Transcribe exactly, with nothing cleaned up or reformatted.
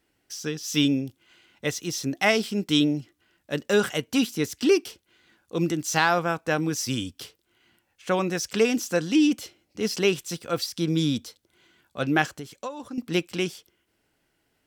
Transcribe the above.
Ze sing, es ist ein Eichending und auch ein tüchtiges Glück um den Zauber der Musik. Schon das kleinste Lied, das legt sich aufs Gemüt und macht dich augenblicklich